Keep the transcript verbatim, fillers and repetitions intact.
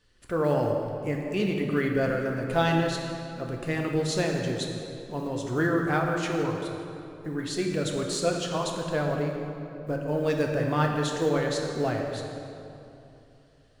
After all, in any degree better than the kindness of the cannibal savages on those drear outer shores, who received us with such hospitality, but only that they might destroy us at last.